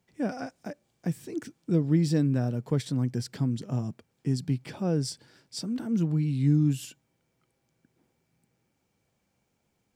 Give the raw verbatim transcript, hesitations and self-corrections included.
Yeah, I, I think the reason that a question like this comes up is because sometimes we use